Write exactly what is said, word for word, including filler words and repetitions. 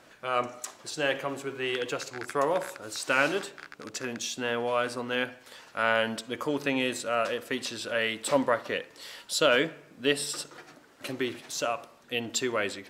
Um, the snare comes with the adjustable throw off as standard, little ten inch snare wires on there, and the cool thing is uh, it features a tom bracket. So this can be set up in two ways.